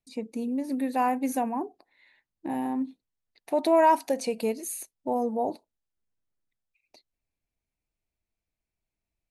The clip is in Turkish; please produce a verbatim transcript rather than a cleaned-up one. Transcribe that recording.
geçirdiğimiz güzel bir zaman. Ee, fotoğraf da çekeriz bol bol.